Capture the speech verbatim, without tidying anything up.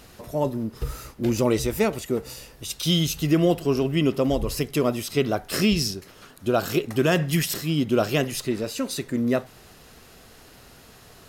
prendre ou, ou aux gens laisser faire, parce que ce qui, ce qui démontre aujourd'hui, notamment dans le secteur industriel, la crise de, la, de l'industrie et de la réindustrialisation, c'est qu'il n'y a